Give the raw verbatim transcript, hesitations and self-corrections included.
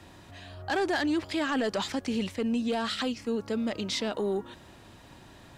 أراد أن يبقي على تحفته الفنية، حيث تم إنشاء